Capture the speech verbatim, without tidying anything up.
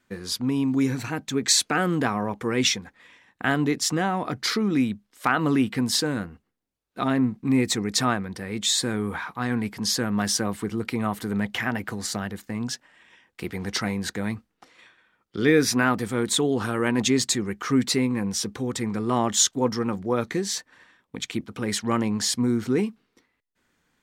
mean we have had to expand our operation, and it's now a truly family concern. I'm near to retirement age, so I only concern myself with looking after the mechanical side of things, keeping the trains going. Liz now devotes all her energies to recruiting and supporting the large squadron of workers, which keep the place running smoothly.